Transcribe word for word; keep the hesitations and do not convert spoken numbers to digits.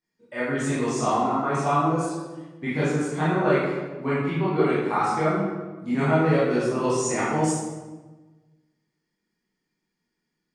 every single song on my song list because it's kinda like when people go to Costco, you know how they have those little samples?